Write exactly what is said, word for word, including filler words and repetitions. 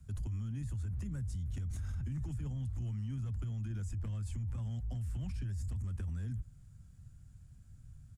être menée sur cette thématique. Une conférence pour mieux appréhender la séparation parents-enfants chez l'assistante maternelle.